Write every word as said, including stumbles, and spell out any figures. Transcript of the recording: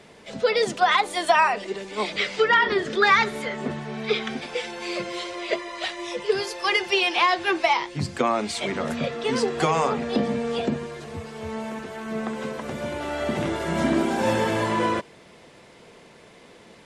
Put his glasses on. Put on his glasses. He was going to be an acrobat. He's gone, sweetheart. He's gone.